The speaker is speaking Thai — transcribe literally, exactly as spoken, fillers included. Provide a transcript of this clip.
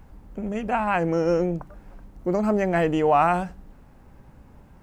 ไม่ได้มึงกูต้องทำยังไงดีวะ